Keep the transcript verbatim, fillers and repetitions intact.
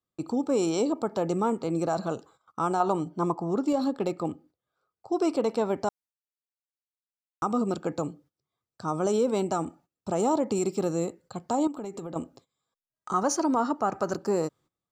கூபையை ஏகப்பட்ட டிமாண்ட் என்கிறார்கள். ஆனாலும் நமக்கு உறுதியாக கிடைக்கும். கூபை கிடைக்காவிட்டால் ஞாபகம் இருக்கட்டும், கவலையே வேண்டாம், ப்ரையாரிட்டி இருக்கிறது, கட்டாயம் கிடைத்துவிடும். அவசரமாக பார்ப்பதற்கு